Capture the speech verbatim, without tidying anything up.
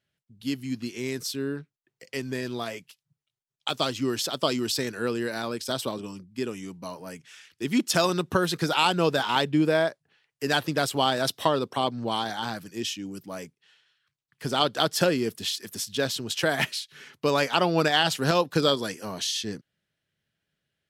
give you the answer, and then like I thought you were I thought you were saying earlier, Alex, that's what I was going to get on you about. Like if you telling the person, because I know that I do that, and I think that's why that's part of the problem why I have an issue with like. Because I'll, I'll tell you if the if the suggestion was trash, but like I don't want to ask for help because I was like, oh shit,